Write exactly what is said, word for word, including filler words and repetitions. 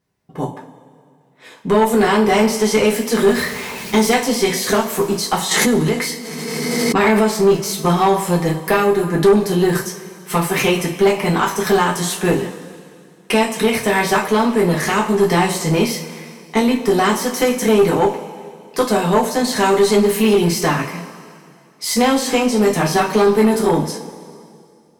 Bob. Bovenaan deinsde ze even terug en zette zich schrap voor iets afschuwelijks. Maar er was niets behalve de koude, bedompte lucht van vergeten plekken en achtergelaten spullen. Cat richtte haar zaklamp in de gapende duisternis en liep de laatste twee treden op, tot haar hoofd en schouders in de vliering staken. Snel scheen ze met haar zaklamp in het rond.